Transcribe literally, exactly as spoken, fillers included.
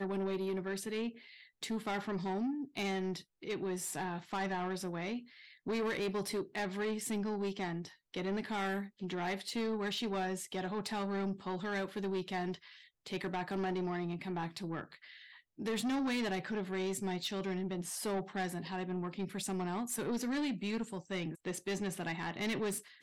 went away to university, too far from home, and it was uh, five hours away. We were able to every single weekend get in the car, drive to where she was, get a hotel room, pull her out for the weekend, take her back on Monday morning and come back to work. There's no way that I could have raised my children and been so present had I been working for someone else. So it was a really beautiful thing, this business that I had. And it was